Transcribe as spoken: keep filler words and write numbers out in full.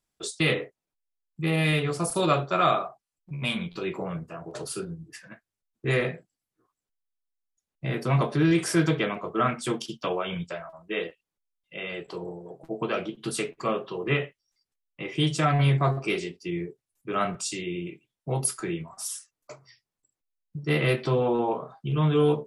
して、で、良さそうだったらメインに取り込むみたいなことをするんですよね。で、えっと、なんかプルリクするときはなんかブランチを切った方がいいみたいなので、えっと、ここでは Git チェックアウトで、フィーチャーニューパッケージっていうブランチを作ります。で、えっと、いろいろ